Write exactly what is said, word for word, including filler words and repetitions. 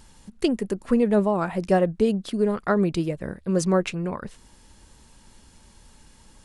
I think that the Queen of Navarre had got a big Huguenot army together and was marching north.